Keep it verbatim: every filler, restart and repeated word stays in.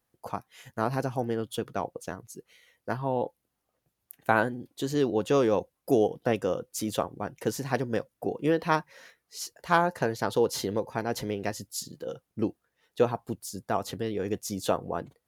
快，然后他在后面都追不到我这样子，然后反正就是我就有过那个急转弯，可是他就没有过，因为他他可能想说我骑那么快，那前面应该是直的路，就他不知道前面有一个急转弯，